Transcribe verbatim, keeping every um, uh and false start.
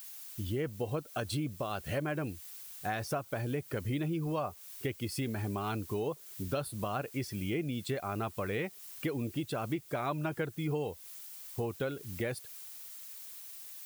ये बहुत अजीब बात है मैडम। ऐसा पहले कभी नहीं हुआ कि किसी मेहमान को दस बार इसलिए नीचे आना पड़े कि उनकी चाबी काम न करती हो। Hotel guest